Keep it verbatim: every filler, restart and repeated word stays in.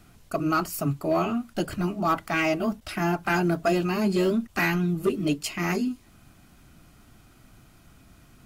កំណត់សម្គាល់ទៅក្នុងបទកែនោះថាតើនៅពេលណាយើងតាំងវិនិច្ឆ័យ